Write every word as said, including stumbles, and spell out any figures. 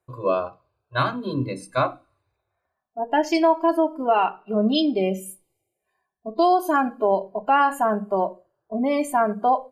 僕は何人ですか？私の家族はよにんです。お父さんとお母さんとお姉さんと